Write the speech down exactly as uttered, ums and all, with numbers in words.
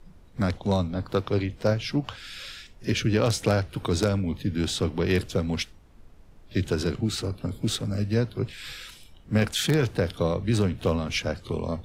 van megtakarításuk, és ugye azt láttuk az elmúlt időszakban, értve most kétezer-húszat, meg huszonegyet, hogy mert féltek a bizonytalanságtól, a